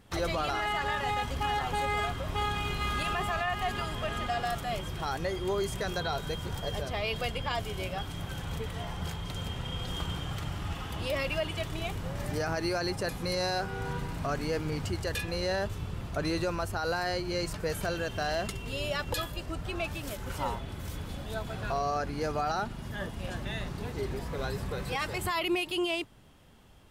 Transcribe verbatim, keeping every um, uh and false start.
ये बड़ा मसाला रहता दिखाना उसे थोड़ा तो। ये मसाला रहता है जो ऊपर से डाला आता है। हाँ नहीं वो इसके अंदर डाल देखिए। अच्छा, अच्छा एक बार दिखा दीजिएगा। ये हरी वाली चटनी है। ये हरी वाली चटनी है और ये मीठी चटनी है और ये जो मसाला है ये स्पेशल रहता है। ये आप लोग की खुद की मेकिंग है? हाँ। और ये बड़ा। ठीक है उसके बाद इसको यहाँ पे सारी मेकिंग यही